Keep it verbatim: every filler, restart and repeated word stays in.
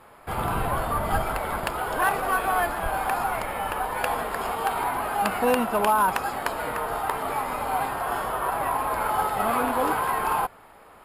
I'm planning to last.